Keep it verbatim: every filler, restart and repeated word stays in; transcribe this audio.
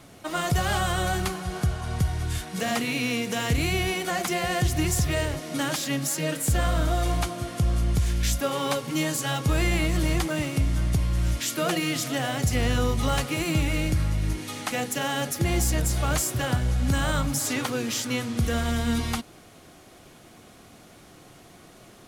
Рамадан, дари, дари надежды свет нашим сердцам, чтоб не забыли мы, что лишь для дел благих этот месяц поста нам Всевышним дан.